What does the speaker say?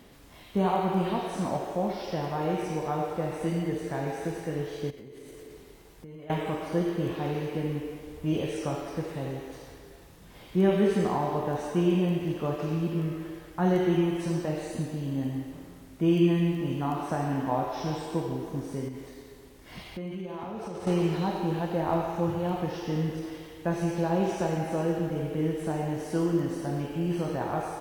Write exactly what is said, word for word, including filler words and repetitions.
der aber die Herzen erforscht, der weiß, worauf der Sinn des Geistes gerichtet ist, denn er vertritt die Heiligen, wie es Gott gefällt. Wir wissen aber, dass denen, die Gott lieben, alle Dinge zum Besten dienen, denen, die nach seinem Ratschluss berufen sind. Denn die er ausersehen hat, die hat er auch vorherbestimmt, dass sie gleich sein sollten dem Bild seines Sohnes, damit dieser der